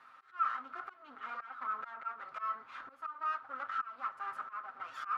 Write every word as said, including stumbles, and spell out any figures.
ค่ะอันนี้ก็เป็นหนึ่งไฮไลท์ของโรงแรมเราเหมือนกันไม่ทราบว่าคุณลูกค้าอยากจะสปาแบบไหนคะ